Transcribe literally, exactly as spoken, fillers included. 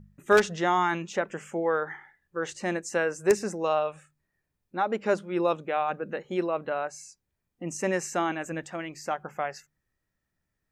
First John chapter four, verse ten, it says, "This is love, not because we loved God, but that He loved us and sent His Son as an atoning sacrifice."